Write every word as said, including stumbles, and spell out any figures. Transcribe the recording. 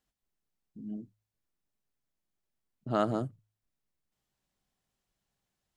हम्म, हाँ हाँ।